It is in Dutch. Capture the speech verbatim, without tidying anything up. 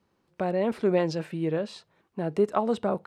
parainfluenzavirus. Nou, dit alles bij elkaar